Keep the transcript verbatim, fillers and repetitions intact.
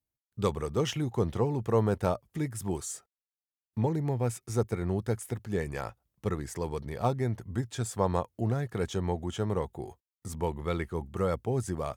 Dobrodošli u kontrolu prometa Flixbus. Molimo vas za trenutak strpljenja. Prvi slobodni agent bit će s vama u najkraćem mogućem roku. Zbog velikog broja poziva,